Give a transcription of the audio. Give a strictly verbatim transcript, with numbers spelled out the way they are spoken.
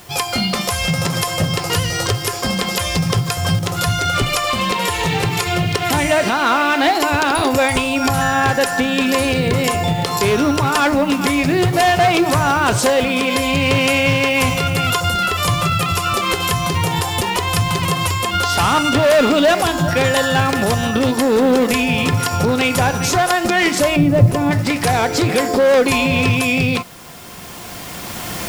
அழகான ஆவணி மாதத்திலே பெருமாளும் திருநடை வாசலிலே சான்றோர்குல மக்கள் எல்லாம் ஒன்று கூடி உனை தரிசனங்கள் செய்த காட்சி காட்சிகள் கோடி